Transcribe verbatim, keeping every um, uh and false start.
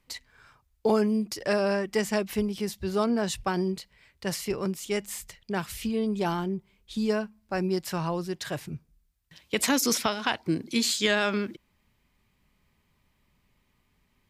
Und äh, deshalb finde ich es besonders spannend, dass wir uns jetzt nach vielen Jahren hier bei mir zu Hause treffen. Jetzt hast du es verraten. Ich ähm